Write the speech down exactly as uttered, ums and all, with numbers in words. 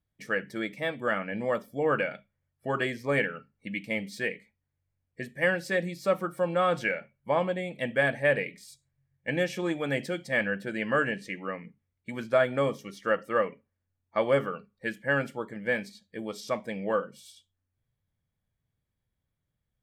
trip to a campground in North Florida. Four days later, he became sick. His parents said he suffered from nausea, vomiting, and bad headaches. Initially, when they took Tanner to the emergency room, he was diagnosed with strep throat. However, his parents were convinced it was something worse.